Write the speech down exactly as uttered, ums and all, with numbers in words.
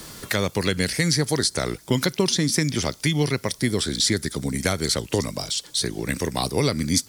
marcada por la emergencia forestal, con catorce incendios activos repartidos en siete comunidades autónomas, según ha informado la ministra